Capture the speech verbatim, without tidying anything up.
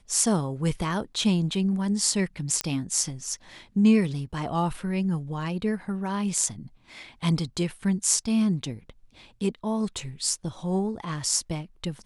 So, without changing one's circumstances, merely by offering a wider horizon and a different standard, it alters the whole aspect of